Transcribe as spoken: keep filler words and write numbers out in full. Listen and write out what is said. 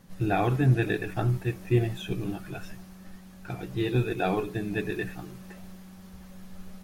La Orden del Elefante tiene sólo una clase: Caballero de la Orden del Elefante.